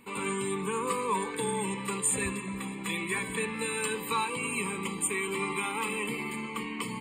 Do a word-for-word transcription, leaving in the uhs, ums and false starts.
åpent sinn vil jeg finne veien til deg.